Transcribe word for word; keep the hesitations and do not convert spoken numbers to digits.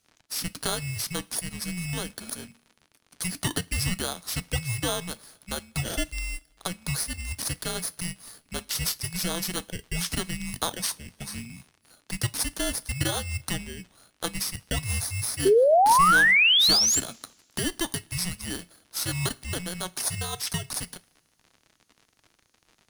Setkání s nadpřirozeným lékařem. V těchto epizodách se podíváme na druhou a poslední překážku na cestě k zázraku uzdravení a osvobození. Tyto překážky brání tomu, aby si odnosný svět přijal zázrak. V této epizodě se mrkneme na třináctou překážku.